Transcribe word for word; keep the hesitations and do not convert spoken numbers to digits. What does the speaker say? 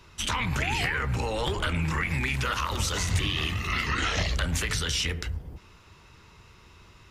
Stompy hairball and bring me the house's deed. And fix the ship.